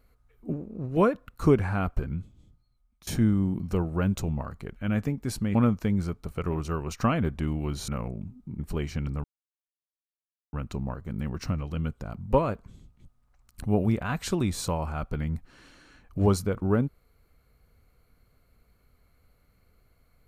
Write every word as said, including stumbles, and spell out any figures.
what could happen to the rental market? And I think this may, one of the things that the Federal Reserve was trying to do was, you know, inflation in the rental market, and they were trying to limit that. But what we actually saw happening was that rent